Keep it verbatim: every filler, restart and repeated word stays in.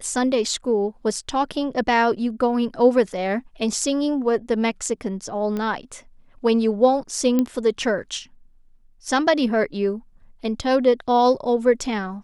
Sunday school was talking about you going over there and singing with the Mexicans all night, when you won't sing for the church. Somebody heard you and told it all over town.